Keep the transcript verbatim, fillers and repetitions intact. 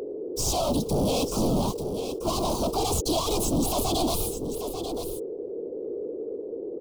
勝利と栄光は我が誇らしきアルツに捧げます。